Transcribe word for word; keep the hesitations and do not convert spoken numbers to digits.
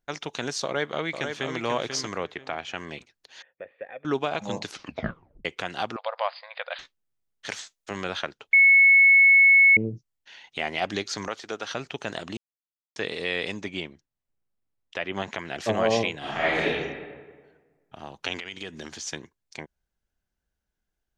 دخلته كان لسه قريب أوي، كان فيلم اللي هو إكس مراتي بتاع هشام ماجد، بس قبله بقى كنت آه. في كان قبله بأربع سنين كانت آخر فيلم دخلته. إمم. يعني قبل إكس مراتي ده دخلته كان قبليه آآ End Game تقريبًا كان من ألفين وعشرين أو حاجة. آه. آه، كان جميل جدًا في السينما. كان